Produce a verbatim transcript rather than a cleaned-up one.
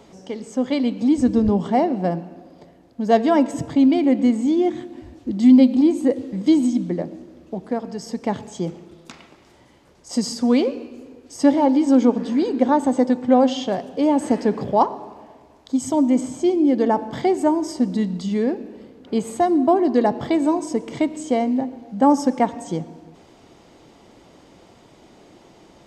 Quelle serait l'Église de nos rêves? Nous avions exprimé le désir d'une Église visible au cœur de ce quartier. Ce souhait se réalise aujourd'hui grâce à cette cloche et à cette croix, qui sont des signes de la présence de Dieu et symboles de la présence chrétienne dans ce quartier.